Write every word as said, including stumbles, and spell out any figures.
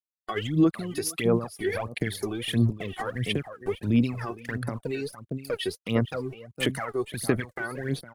Are you looking to scale up your healthcare solution in partnership with leading healthcare companies such as Anthem, Chicago Pacific Founders,